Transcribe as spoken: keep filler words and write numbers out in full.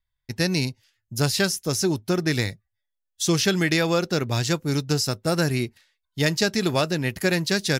त्यांनी जशास तसे उत्तर दिले. सोशल मीडियावर तर भाजप विरुद्ध सत्ताधारी यांच्यातील वाद नेटकऱ्यांच्या